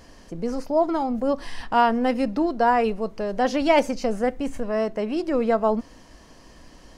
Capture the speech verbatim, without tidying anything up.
Безусловно, он был а, на виду, да, и вот даже я сейчас, записывая это видео, я волнуюсь.